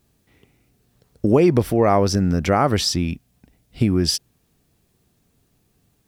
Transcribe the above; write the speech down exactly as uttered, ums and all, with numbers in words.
way before I was in the driver's seat, he was